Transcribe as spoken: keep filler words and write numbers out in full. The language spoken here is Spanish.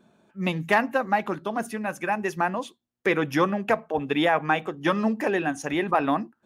me encanta Michael Thomas, tiene unas grandes manos, pero yo nunca pondría a Michael, yo nunca le lanzaría el balón